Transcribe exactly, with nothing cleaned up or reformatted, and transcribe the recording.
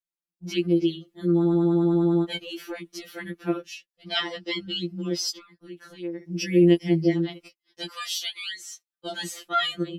dignity, and law, the need for a different approach, and that have been made more starkly clear during the pandemic. The question is, will this finally